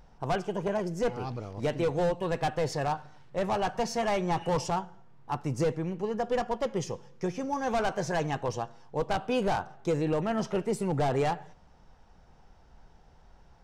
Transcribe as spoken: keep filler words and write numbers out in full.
Θα βάλεις και το χεράκι στην τσέπη. Α, μπράβο, γιατί αυτή. Εγώ το δεκατέσσερα έβαλα τέσσερα χιλιάδες εννιακόσια από την τσέπη μου που δεν τα πήρα ποτέ πίσω. Και όχι μόνο έβαλα τέσσερα χιλιάδες εννιακόσια, όταν πήγα και δηλωμένος κριτής στην Ουγγαρία.